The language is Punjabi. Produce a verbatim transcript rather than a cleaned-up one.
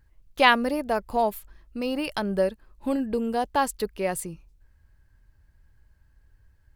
ਕੈਮਰੇ ਦਾ ਖੌਫ ਮੇਰੇ ਅੰਦਰ ਹੁਣ ਡੂੰਘਾ ਧੱਸ ਚੁੱਕੀਆ ਸੀ.